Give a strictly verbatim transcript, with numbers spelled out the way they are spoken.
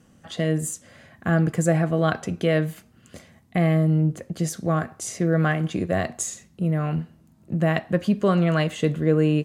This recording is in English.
as um, because I have a lot to give, and just want to remind you that, you know, that the people in your life should really